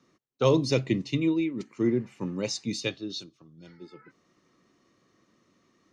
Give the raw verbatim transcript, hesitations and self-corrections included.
Dogs are continually recruited from rescue centers and from members of the public.